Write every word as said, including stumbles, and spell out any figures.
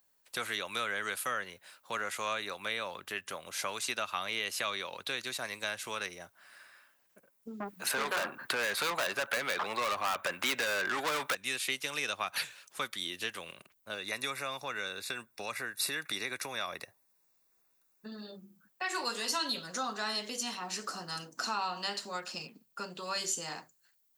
就是有没有人 refer 你，或者说有没有这种熟悉的行业校友，对，就像您刚才说的一样。所以我感对，所以我感觉在北美工作的话，本地的如果有本地的实习经历的话，会比这种呃研究生或者甚至博士，其实比这个重要一点。嗯，但是我觉得像你们这种专业，毕竟还是可能靠 networking 更多一些。